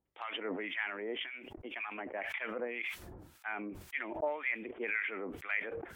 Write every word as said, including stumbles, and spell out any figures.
positive regeneration, economic activity, um, you know, all the indicators that have blighted